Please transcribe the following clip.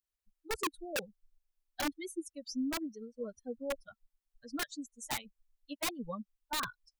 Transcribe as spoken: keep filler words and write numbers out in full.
"Not at all," and Missus Gibson nodded a little at her daughter, as much as to say, if any one, that.